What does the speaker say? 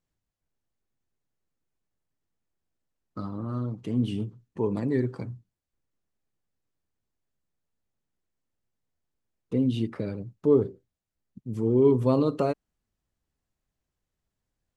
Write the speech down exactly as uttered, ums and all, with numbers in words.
Ah, entendi. Pô, maneiro, cara. Entendi, cara. Pô, vou, vou anotar